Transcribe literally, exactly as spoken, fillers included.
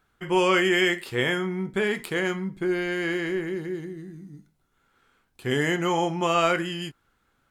Boye kempe kempe che non mari